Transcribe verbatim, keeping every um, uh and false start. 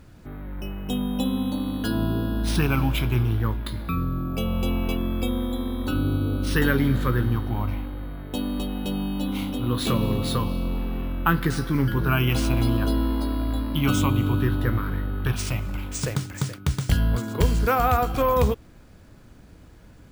Sei la luce dei miei occhi, sei la linfa del mio cuore. Lo so, lo so, anche se tu non potrai essere mia, io so di poterti amare per sempre, sempre, sempre. Ho incontrato